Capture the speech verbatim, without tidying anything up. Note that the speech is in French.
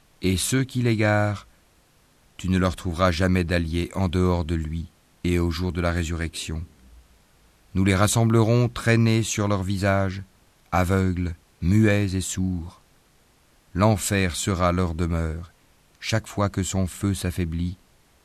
Et ceux qui l'égarent, tu ne leur trouveras jamais d'alliés en dehors de lui et au jour de la résurrection. Nous les rassemblerons traînés sur leurs visages, aveugles, muets et sourds. L'enfer sera leur demeure, chaque fois que son feu s'affaiblit,